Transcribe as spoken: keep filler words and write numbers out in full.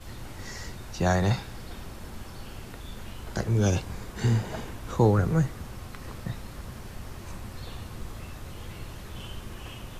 Trời này, tạnh người, khô lắm rồi.